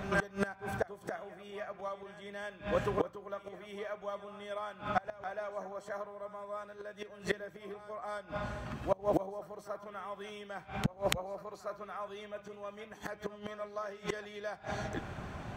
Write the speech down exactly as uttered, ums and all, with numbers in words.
الجنة تفتح فيه أبواب الجنان وتغلق فيه أبواب النيران، ألا وهو شهر رمضان الذي أنزل فيه القرآن، وهو فرصة عظيمة وهو فرصة عظيمة ومنحة من الله جليلة